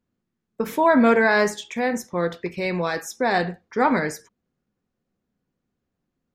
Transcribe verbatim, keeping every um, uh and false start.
Before motorized transport became widespread, drummers